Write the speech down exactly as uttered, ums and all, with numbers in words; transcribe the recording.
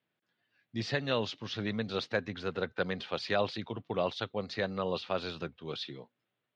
Dissenya els procediments estètics de tractaments facials i corporals seqüenciant-ne les fases d'actuació.